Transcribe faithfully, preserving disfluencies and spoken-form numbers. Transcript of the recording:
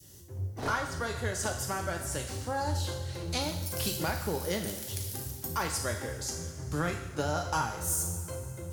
Icebreakers helps my breath stay fresh and keep my cool image. Icebreakers, break the ice.